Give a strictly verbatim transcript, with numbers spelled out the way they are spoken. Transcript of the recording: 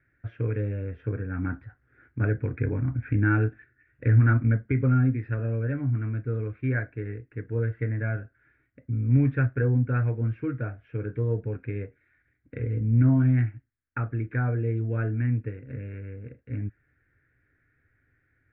sobre, sobre la marcha, ¿vale? Porque, bueno, al final es una People Analytics, ahora lo veremos, una metodología que, que puede generar muchas preguntas o consultas, sobre todo porque eh, no es aplicable igualmente eh, en